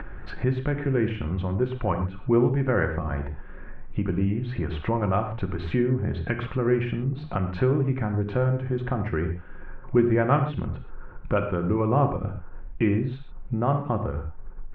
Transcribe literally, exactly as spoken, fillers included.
His speculations on this point will be verified. He believes he is strong enough to pursue his explorations until he can return to his country with the announcement that the Lualaba is none other